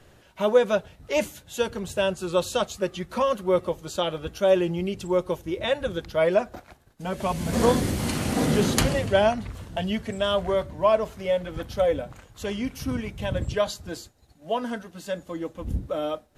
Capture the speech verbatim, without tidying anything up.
However, if circumstances are such that you can't work off the side of the trailer and you need to work off the end of the trailer, no problem at all. Just spin it round and you can now work right off the end of the trailer. So you truly can adjust this one hundred percent for your uh,